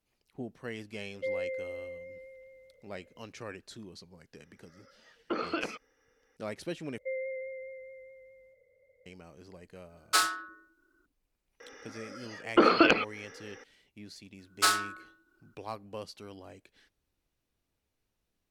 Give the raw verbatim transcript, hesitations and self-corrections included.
who will praise games like um, like Uncharted two or something like that because it's, like especially when it came out, it's like uh, because it, it was action oriented. You see these big blockbuster like